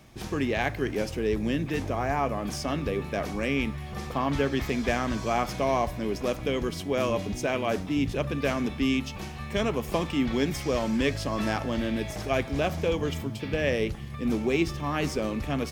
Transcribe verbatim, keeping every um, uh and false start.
It was pretty accurate yesterday. Wind did die out on Sunday with that rain, calmed everything down and glassed off, and there was leftover swell up in Satellite Beach, up and down the beach. Kind of a funky wind swell mix on that one, and it's like leftovers for today in the waist high zone, kind of